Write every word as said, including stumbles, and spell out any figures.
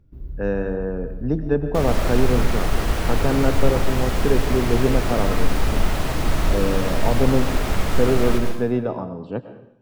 Ee, ligde bu kadar kayırınca hakemler tarafından sürekli lehine karar verilsin. Ee, adımız terör örgütleriyle anılacak.